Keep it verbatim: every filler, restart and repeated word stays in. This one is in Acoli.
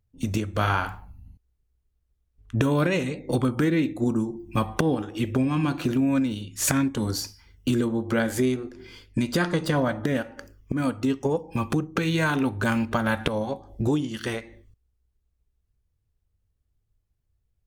idye bar. Dore obebedo i gudu mapol i boma ma kilwongo ni Santos i lobo Brazil ni cake cawa adek me odiko ma pud pe ya lugang pa lato guyike.